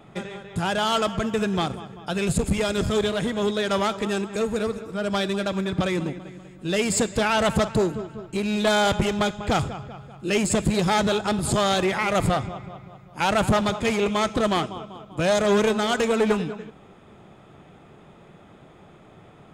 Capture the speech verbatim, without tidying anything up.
ധാരാളം പണ്ഡിതന്മാർ, അതിൽ സുഫിയാൻ സൗരി റഹിമഹുള്ളയുടെ വാക്ക് ഞാൻ ഗൗരവതരമായി നിങ്ങളുടെ മുന്നിൽ പറയുന്നു. ലൈസത്ത് അറഫത്തു ഇല്ലാ ബിമക്ക ലൈസ ഫീ ഹാദൽ അംസാരി അറഫ. അറഫ മക്കയിൽ മാത്രമാണ്, വേറെ ഒരു നാടുകളിലും